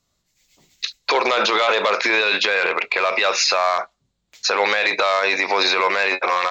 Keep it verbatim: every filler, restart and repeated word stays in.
torna a giocare partite del genere, perché la piazza se lo merita, i tifosi se lo meritano,